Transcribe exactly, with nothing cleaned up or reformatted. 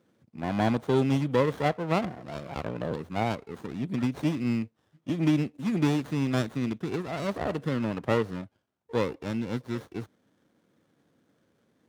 My mama told me you better shop around. Like, I don't know. It's not. It's a, you can be cheating. You can be you can be eighteen, nineteen. It's, it's all depending on the person. But and it's just it's